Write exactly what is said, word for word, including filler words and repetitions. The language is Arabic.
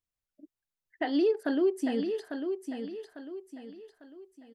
خليه خلوه يطير. خليه خلوه يطير. خلوه يطير. خلوه يطير.